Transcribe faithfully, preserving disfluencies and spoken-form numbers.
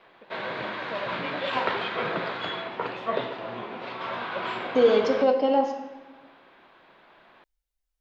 De hecho, creo que las